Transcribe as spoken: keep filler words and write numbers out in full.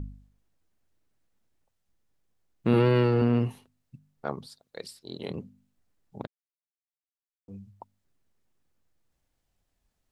Mm, vamos a ver si yo en-